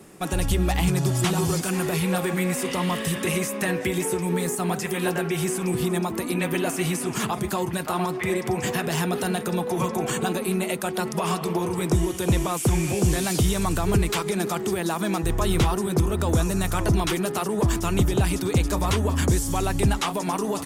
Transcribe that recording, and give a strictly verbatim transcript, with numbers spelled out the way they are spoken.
මතනකින්ම ඇහෙන දුක් වලුර ගන්න බැහිනවේ මිනිස්සු තමත් හිතේ හිස්තැන් පිලිසුණු මේ සමාජෙ වෙලද බිහිසුණු හින මත ඉන්න වෙලා සිහිසු අපි කවුරු නැතමත් පිරිපුන් හැබැ හැම තැනකම කුහකුන් ළඟ ඉන්න එකටත් වහදු බොරුවෙන් දුවතනේ බසුම් බුම් නැලන් ගියේ මං ගමනේ කගෙන කටු වෙලාවේ මං දෙපයි වරුවෙන් දුර ගව ඇඳෙන්න කටත් මං වෙන්න තරුවා තනි වෙලා හිතුවේ එක වරුවා වෙස් බලගෙන ආව මරුවා